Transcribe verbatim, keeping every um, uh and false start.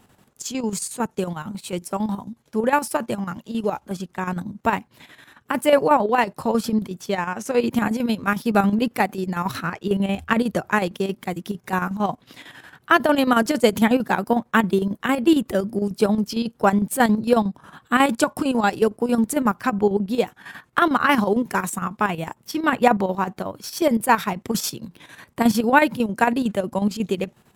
只有雪中红、雪中红，除了雪中红以外，就是加两摆。啊，这我有我的苦心伫遮，所以听即面嘛，希望你家己若有下用的，啊，你着爱加家己去加吼。啊，当然嘛，有足侪听友甲讲阿玲爱立德牛种子管占用，爱足快活又贵用，这嘛较无雅。啊嘛爱互阮加三摆呀，即嘛也无法度，现在还不行。但是我已经有甲立德公司伫咧